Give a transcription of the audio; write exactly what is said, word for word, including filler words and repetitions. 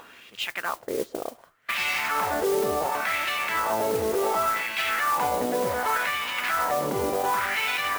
Check it out for yourself.